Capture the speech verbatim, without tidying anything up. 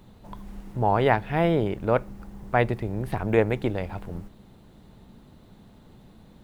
หมออยากให้ลดไปจนถึงสามเดือนไม่กินเลยครับผม